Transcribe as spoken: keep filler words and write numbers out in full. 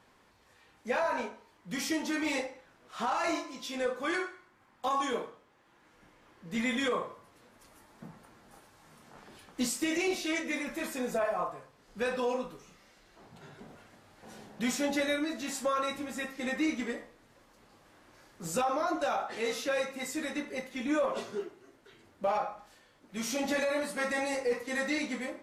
Yani düşüncemi hay içine koyup alıyor. Diriliyor. İstediğin şeyi diriltirsiniz hay aldı. Ve doğrudur. Düşüncelerimiz cismaniyetimizi etkilediği gibi zaman da eşyayı tesir edip etkiliyor. Bak, düşüncelerimiz bedeni etkilediği gibi